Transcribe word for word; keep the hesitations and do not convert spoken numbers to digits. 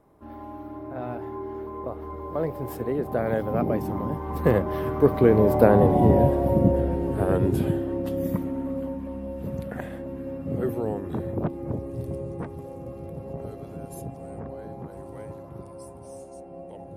Uh, well, Wellington City is down over that way somewhere. Brooklyn is down in here, and over on over there somewhere, way, way, way past this bump.